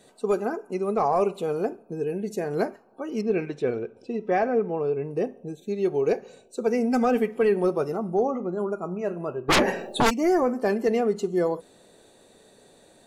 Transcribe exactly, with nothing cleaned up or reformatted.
So பார்த்தீங்கன்னா இது வந்து ஆறு சேனலு, இது ரெண்டு சேனலு, இப்போ இது ரெண்டு சேனல். ஸோ இது பேரல் மோடு ரெண்டு, இது ஸ்டீரியோ போர்டு. ஸோ பார்த்தீங்கன்னா இந்த மாதிரி ஃபிட் பண்ணியிருக்கும்போது பார்த்தீங்கன்னா போர்டு பார்த்தீங்கன்னா உள்ள கம்மியாக இருக்க மாதிரி இருக்குது. ஸோ இதே வந்து தனித்தனியாக வச்சு